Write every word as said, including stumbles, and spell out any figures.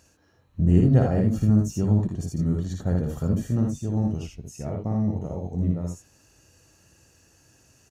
Neben der Eigenfinanzierung gibt es die Möglichkeit der Fremdfinanzierung durch Spezialbanken oder auch Universitäten.